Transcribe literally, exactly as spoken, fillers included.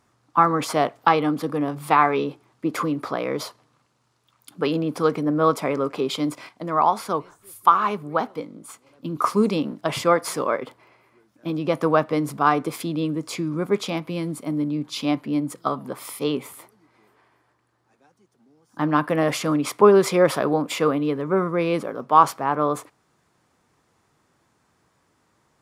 armor set items are going to vary between players. But you need to look in the military locations. And there are also five weapons, including a short sword. And you get the weapons by defeating the two river champions and the new champions of the faith. I'm not going to show any spoilers here, so I won't show any of the river raids or the boss battles.